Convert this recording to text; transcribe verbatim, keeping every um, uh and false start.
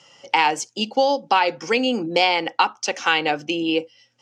as equal by bringing men up to kind of the